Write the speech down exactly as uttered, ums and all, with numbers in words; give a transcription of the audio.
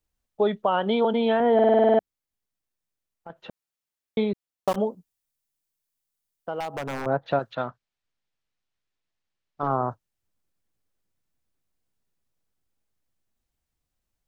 कोई पानी वानी है? अच्छा। समुद्र? तालाब बना हुआ है, अच्छा अच्छा। हाँ।